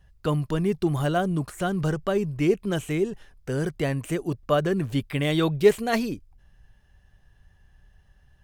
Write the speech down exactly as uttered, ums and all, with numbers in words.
Company तुम्हाला नुकसान भरपाई देत नसेल तर त्यांचे उत्पादन विकण्यायोग्यच नाही.